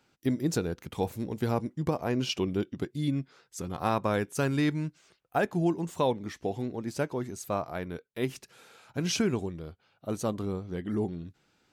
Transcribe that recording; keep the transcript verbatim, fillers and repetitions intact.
im Internet getroffen und wir haben über eine Stunde über ihn, seine Arbeit, sein Leben, Alkohol und Frauen gesprochen und ich sag euch, es war eine echt, eine schöne Runde. Alles andere wäre gelungen.